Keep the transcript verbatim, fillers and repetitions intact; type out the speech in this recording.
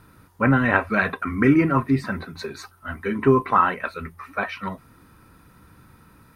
When I have read a million of these sentences, I am going to apply as a professional.